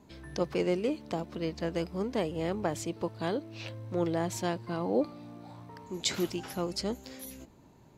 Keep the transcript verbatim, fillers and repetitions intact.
तपे देली तापर एटा देखुन आज्ञा बासी पखाल मूला शाग आउ झुरी खाऊछन।